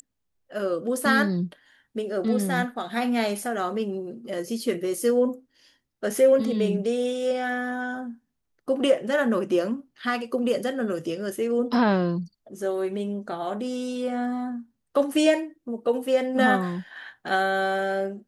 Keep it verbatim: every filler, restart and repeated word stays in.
ở Busan. Ừ. Mình ở Ừ. Busan khoảng hai ngày, sau đó mình ờ, di chuyển về Seoul. Ở Seoul thì Ừ. mình đi à, cung điện rất là nổi tiếng, hai cái cung điện rất là nổi tiếng ở Seoul. Ờ. Rồi mình có đi à, công viên, một công viên à, Ờ. à,